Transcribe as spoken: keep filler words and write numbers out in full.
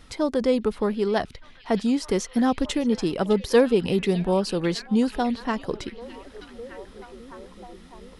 till the day before he left, had used this an opportunity of observing Adrian Borlsover's newfound faculty.